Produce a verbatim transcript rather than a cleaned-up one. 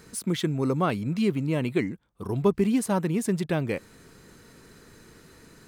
Space mission மூலமா இந்திய விஞ்ஞானிகள் ரொம்ப பெரிய சாதனைய செஞ்சுட்டாங்க.